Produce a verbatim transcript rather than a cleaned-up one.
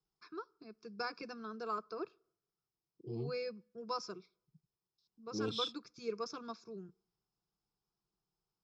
لحمه هي بتتباع كده من عند العطار، مم. و- وبصل بصل برضو ماشي. كتير، بصل مفروم.